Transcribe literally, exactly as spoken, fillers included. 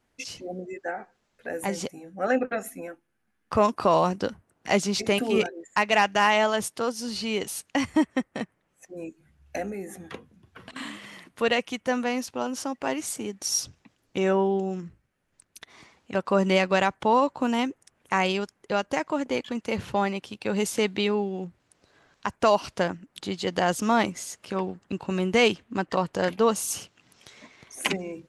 Vamos lhe dar presentinho. Uma lembrancinha. Concordo. A gente e tem tu, que Larissa? Agradar elas todos os dias. Sim, é mesmo. Por aqui também os planos são parecidos. Eu, eu acordei agora há pouco, né? Aí eu, eu até acordei com o interfone aqui, que eu recebi o, a torta de Dia das Mães, que eu encomendei, uma torta doce. Sim.